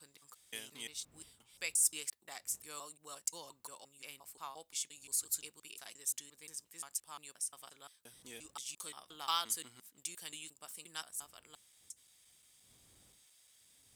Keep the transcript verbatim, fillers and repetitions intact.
Yeah, yeah. We expect that your well go go on you and how should you also to able to be like this do this this part of your self a lot. Yeah. You you could allow to do kind of you but think not self a lot.